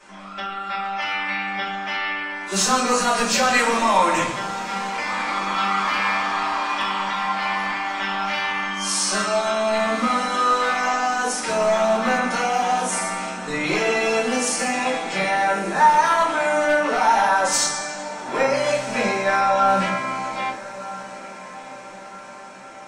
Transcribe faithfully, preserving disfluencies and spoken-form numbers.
The song goes out to Johnny Ramone. Summer has come and passed. The innocent can never last. Wake me up.